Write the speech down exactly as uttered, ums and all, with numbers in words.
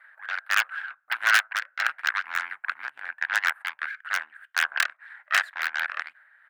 Ugyanakkor, ugyanakkor el kell mondaniuk, hogy még évente nagyon fontos könyv tavaly. Ezt majd már Erik